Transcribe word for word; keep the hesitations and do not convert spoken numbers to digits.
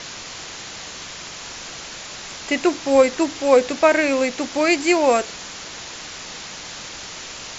Ты тупой, тупой, тупорылый, тупой идиот.